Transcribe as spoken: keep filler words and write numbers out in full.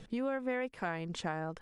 You are very kind, child.